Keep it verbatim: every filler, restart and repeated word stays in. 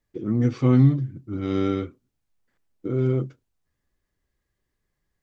angefangen. Äh, äh,